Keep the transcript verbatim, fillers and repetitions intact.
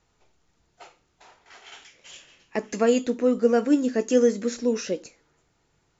от твоей тупой головы не хотелось бы слушать